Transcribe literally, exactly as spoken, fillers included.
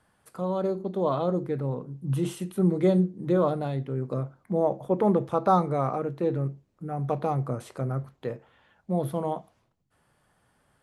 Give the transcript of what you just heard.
使われることはあるけど、実質無限ではないというか、もうほとんどパターンがある程度何パターンかしかなくて、もうその